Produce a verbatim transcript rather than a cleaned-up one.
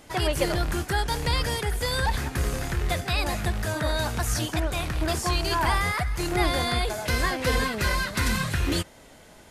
でもいいけど。